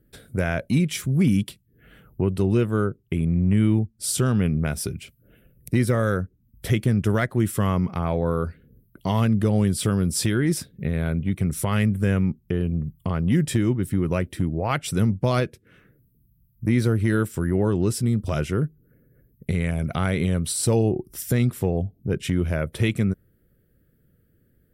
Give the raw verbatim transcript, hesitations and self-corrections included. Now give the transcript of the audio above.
that each week will deliver a new sermon message. These are taken directly from our ongoing sermon series, and you can find them in on YouTube if you would like to watch them, but these are here for your listening pleasure, and I am so thankful that you have taken